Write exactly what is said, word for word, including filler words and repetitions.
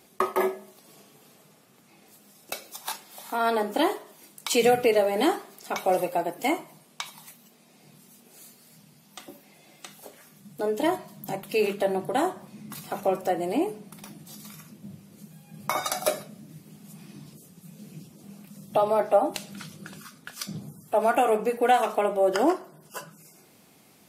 ಆ ನಂತರ ಚಿರೋಟಿ ರವೆನ ಹಾಕೊಳ್ಬೇಕಾಗತ್ತೆ. ನಂತರ ಅಕ್ಕಿ ಹಿಟ್ಟನ್ನು ಕೂಡ ಹಾಕೊಳ್ತಾ ಇದ್ದೀನಿ. ಟೊಮೊಟೊ ಟೊಮೊಟೊ ರುಬ್ಬಿ ಕೂಡ ಹಾಕೊಳ್ಬಹುದು.